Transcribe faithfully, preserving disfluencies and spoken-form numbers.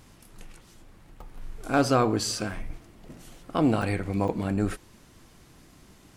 As I was saying, I'm not here to promote my new